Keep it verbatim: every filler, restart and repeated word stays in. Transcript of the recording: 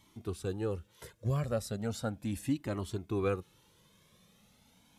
Tu Señor. Guarda, Señor, santifícanos en tu verdad.